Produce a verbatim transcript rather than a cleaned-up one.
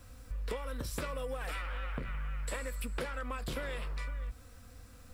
Ball in the solo way. And if you pattern my trend,